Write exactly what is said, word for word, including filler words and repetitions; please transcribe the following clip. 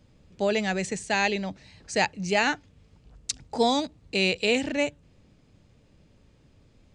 polen a veces sale, no, o sea, ya con eh, R